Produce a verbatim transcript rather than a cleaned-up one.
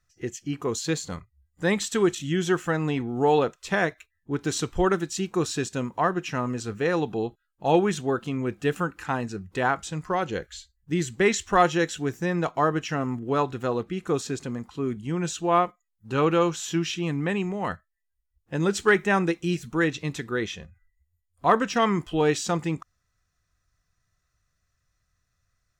its ecosystem. Thanks to its user-friendly rollup tech, with the support of its ecosystem, Arbitrum is available, always working with different kinds of dApps and projects. These base projects within the Arbitrum well-developed ecosystem include Uniswap, Dodo, Sushi, and many more. And let's break down the E T H Bridge integration. Arbitrum employs something